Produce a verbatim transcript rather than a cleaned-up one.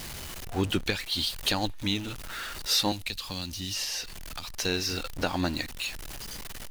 Route de Perquis, quarante mille cent quatre-vingt-dix Arthez-d'Armagnac.